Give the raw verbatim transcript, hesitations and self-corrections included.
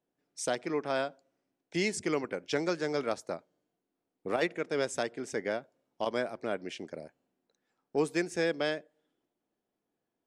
Cycle उठाया, तीस kilometre जंगल जंगल रास्ता राइड करते हुए साइकिल से गया और मैं अपना एडमिशन कराया। उस दिन से मैं